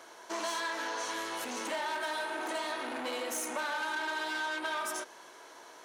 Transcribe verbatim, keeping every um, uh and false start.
filtrada entre mis manos.